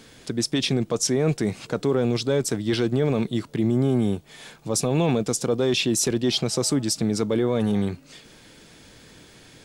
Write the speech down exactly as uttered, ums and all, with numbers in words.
Обеспечены пациенты, которые нуждаются в ежедневном их применении. В основном это страдающие сердечно-сосудистыми заболеваниями.